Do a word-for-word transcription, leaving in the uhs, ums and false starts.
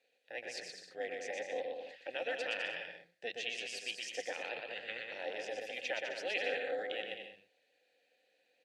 I think this is a great example. Another time that Jesus speaks to God uh, is in a few chapters later, or in